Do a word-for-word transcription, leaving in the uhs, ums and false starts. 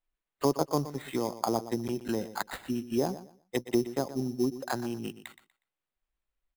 Tota concessió a la temible Accídia et deixa un buit anímic.